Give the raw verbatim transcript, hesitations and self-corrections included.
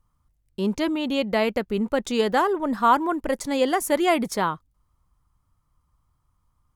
Intermediate டயட்ட பின்பற்றியதால் உன் hormone பிரச்சனை எல்லாம் சரியாயிடுச்சா?